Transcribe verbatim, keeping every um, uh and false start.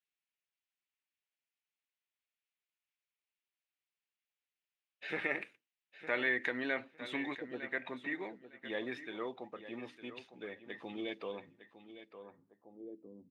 Sale, Camila, pues un gusto platicar contigo y ahí este luego compartimos tips de, de comida y todo.